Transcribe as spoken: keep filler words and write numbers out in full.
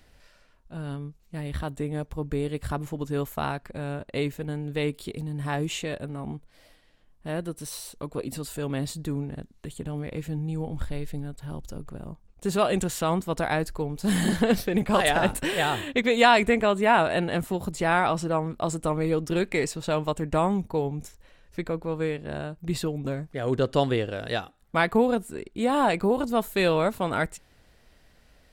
Um, ja, je gaat dingen proberen. Ik ga bijvoorbeeld heel vaak uh, even een weekje in een huisje. En dan, hè, dat is ook wel iets wat veel mensen doen. Hè, dat je dan weer even een nieuwe omgeving, dat helpt ook wel. Het is wel interessant wat eruit komt, vind ik altijd. Ah, ja, ja. Ik, ja, ik denk altijd ja. En, en volgend jaar, als, er dan, als het dan weer heel druk is of zo, wat er dan komt, vind ik ook wel weer uh, bijzonder. Ja, hoe dat dan weer, uh, ja. Maar ik hoor het, ja, ik hoor het wel veel hoor, van artiesten.